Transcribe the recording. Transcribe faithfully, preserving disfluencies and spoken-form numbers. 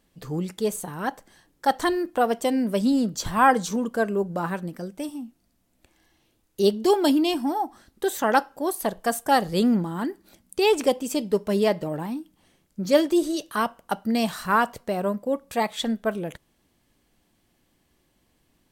धूल के साथ कथन प्रवचन वहीं झाड़ झूड़ कर लोग बाहर निकलते हैं। एक दो महीने हों तो सड़क को सर्कस का रिंग मान तेज गति से दोपहिया दौड़ाएं। जल्दी ही आप अपने हाथ पैरों को ट्रैक्शन पर लट